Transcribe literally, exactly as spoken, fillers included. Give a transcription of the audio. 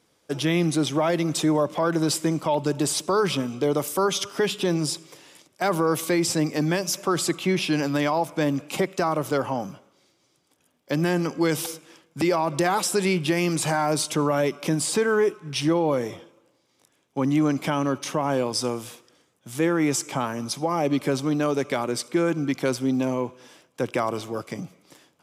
that James is writing to are part of this thing called the dispersion. They're the first Christians ever facing immense persecution, and they all have been kicked out of their home. And then with the audacity James has to write, consider it joy when you encounter trials of various kinds. Why? Because we know that God is good and because we know that God is working.